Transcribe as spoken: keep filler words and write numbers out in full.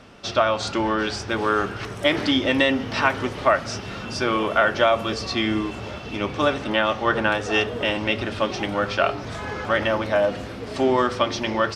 style stores that were empty and then packed with parts. So our job was to, you know, pull everything out, organize it, and make it a functioning workshop. Right now we have four functioning workshops.